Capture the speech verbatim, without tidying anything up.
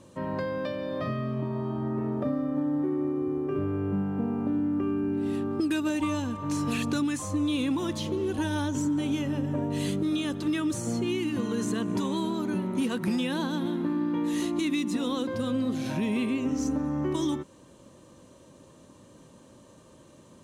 Говорят, что мы с ним очень разные, нет в нем силы, задора и огня, и ведет он жизнь полу